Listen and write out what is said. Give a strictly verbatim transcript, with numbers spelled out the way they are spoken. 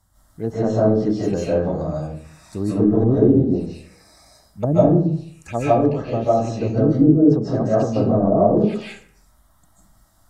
Restless itself alive, so überlegt. Wann taucht etwas in der Bibel zum ersten Mal auf?